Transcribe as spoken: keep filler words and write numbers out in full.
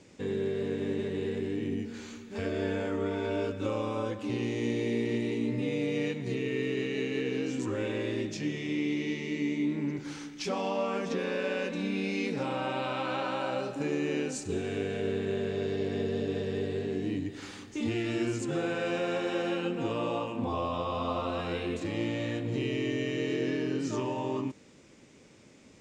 Herod the king in his raging charged he hath this day his men of might in his own